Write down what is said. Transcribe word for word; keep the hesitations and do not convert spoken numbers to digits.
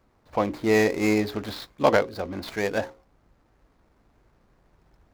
The point here is we'll just log out as administrator.